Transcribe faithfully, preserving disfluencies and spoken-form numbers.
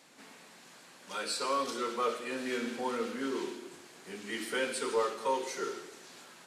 My songs are about the Indian point of view in defense of our culture,